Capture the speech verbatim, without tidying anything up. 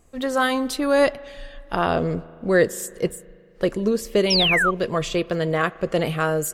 design to it, um, where it's it's like loose fitting. It has a little bit more shape in the neck, but then it has